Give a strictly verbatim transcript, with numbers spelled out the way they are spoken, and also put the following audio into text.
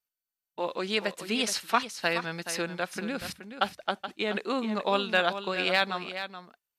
Och, och givetvis fattar jag med mitt sunda förnuft att, att i en ung ålder att gå igenom